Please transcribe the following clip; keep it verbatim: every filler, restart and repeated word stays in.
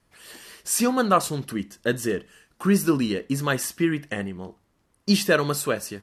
Se eu mandasse um tweet a dizer Chris D'Elia is my spirit animal, isto era uma Suécia.